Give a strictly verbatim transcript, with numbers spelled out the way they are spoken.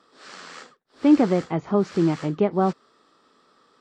Think of it as hosting a get well